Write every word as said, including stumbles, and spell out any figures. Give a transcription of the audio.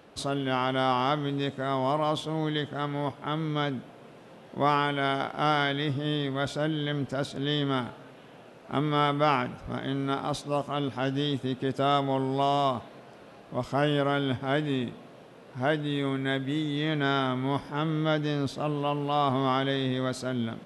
صل على عبدك ورسولك محمد وعلى آله وسلم تسليما. أما بعد، فإن أصدق الحديث كتاب الله، وخير الهدي هدي نبينا محمد صلى الله عليه وسلم،